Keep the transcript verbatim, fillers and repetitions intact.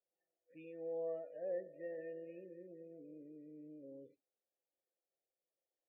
وأجل